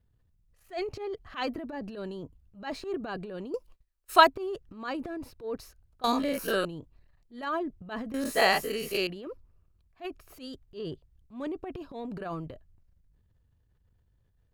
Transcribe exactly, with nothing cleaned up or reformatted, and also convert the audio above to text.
Central హైదరాబాద్లోని బషీర్బాగ్లోని Fateh Maidan sports కాంప్లెక్స్లోని Lal Bahadur Sastry stadium HCA మునుపటి home ground.